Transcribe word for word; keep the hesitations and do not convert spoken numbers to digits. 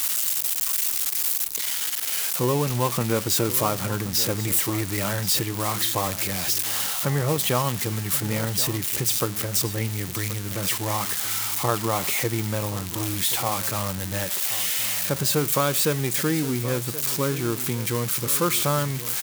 Hello and welcome to episode five seventy-three of the Iron City Rocks podcast. I'm your host, John, coming to you from the Iron City of Pittsburgh, Pennsylvania, bringing you the best rock, hard rock, heavy metal, and blues talk on the net. Episode five seventy-three, we have the pleasure of being joined for the first time